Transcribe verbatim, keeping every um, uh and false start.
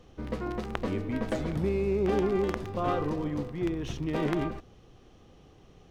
Не бить зимит порою бешней,